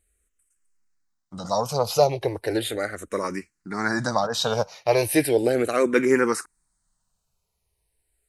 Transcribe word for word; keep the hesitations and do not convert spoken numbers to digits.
ده العروسه نفسها ممكن ما اتكلمش معاها في الطلعه دي، اللي هو انا ايه ده، معلش انا انا نسيت والله، متعود باجي هنا بس.